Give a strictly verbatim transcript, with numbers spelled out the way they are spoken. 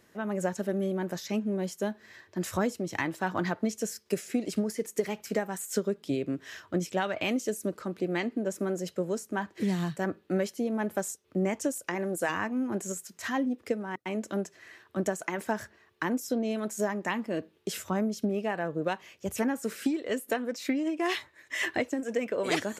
Wenn man gesagt hat, wenn mir jemand was schenken möchte, dann freue ich mich einfach und habe nicht das Gefühl, ich muss jetzt direkt wieder was zurückgeben. Und ich glaube, ähnlich ist es mit Komplimenten, dass man sich bewusst macht, ja. da möchte jemand was Nettes einem sagen und das ist total lieb gemeint und, und das einfach anzunehmen und zu sagen, danke, ich freue mich mega darüber. Jetzt, wenn das so viel ist, dann wird es schwieriger, weil ich dann so denke, oh mein ja. Gott,